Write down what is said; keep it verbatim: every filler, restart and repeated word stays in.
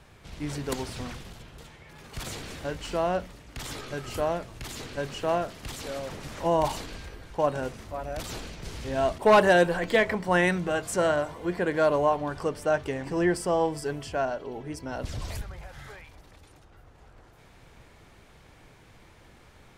Easy double storm. Headshot. Headshot. Headshot. Go. Oh. Quad head. Quad head? Yeah. Quad head. I can't complain, but uh, we could have got a lot more clips that game. Kill yourselves in chat. Oh, he's mad.